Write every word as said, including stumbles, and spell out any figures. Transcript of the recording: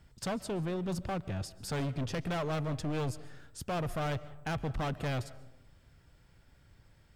It's also available as a podcast, so you can check it out live on Two Wheels, Spotify, Apple Podcasts,